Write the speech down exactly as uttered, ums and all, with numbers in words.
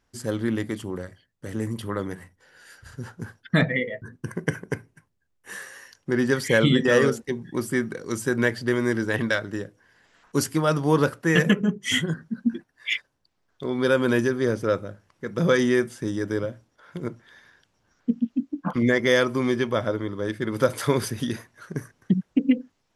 Salary लेके छोड़ा है, पहले नहीं छोड़ा मैंने। अरे यार, मेरी जब ये सैलरी तो। आई उसके उसी उससे नेक्स्ट डे मैंने रिजाइन डाल दिया। उसके बाद वो रखते हैं। वो मेरा मैनेजर भी हंस रहा था, कहता भाई ये सही है तेरा। मैं कह यार तू मुझे बाहर मिल भाई, फिर बताता हूँ सही है।